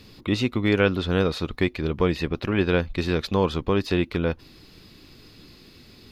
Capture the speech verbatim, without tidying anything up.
Isikukirjeldus on edastatud kõikidele politseipatrullidele, kes lisaks noorsoopolitseinikele